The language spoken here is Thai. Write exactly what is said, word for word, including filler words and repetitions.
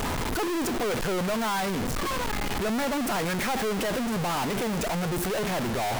ก็มึงจะเปิดเทอมแล้วไงแล้วแม่ต้องจ่ายเงินค่าเทอมแกตั้งกี่บาทนี่แกมึงจะเอาเงินไปซื้อไอแพดอีกเหรอ